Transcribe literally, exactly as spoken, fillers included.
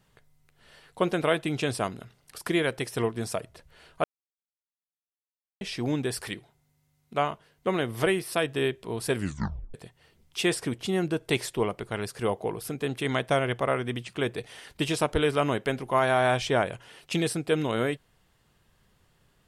Content writing ce înseamnă? Scrierea textelor din site. Și unde scriu. Da? Dom'le, vrei site de uh, serviciu? Ce scriu? Cine îmi dă textul ăla pe care îl scriu acolo? Suntem cei mai tari în reparare de biciclete. De ce să apelezi la noi? Pentru că aia, aia și aia. Cine suntem noi?